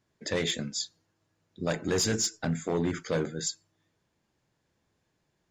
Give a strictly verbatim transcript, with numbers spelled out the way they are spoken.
Like lizards and four-leaf clovers.